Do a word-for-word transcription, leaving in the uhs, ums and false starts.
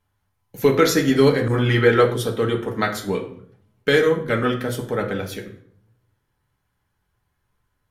Fue perseguido en un libelo acusatorio por Maxwell, pero ganó el caso por apelación.